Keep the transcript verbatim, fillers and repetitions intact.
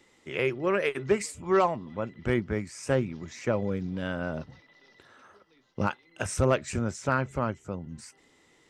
Yeah, well, it, this run when B B C was showing uh, like a selection of sci-fi films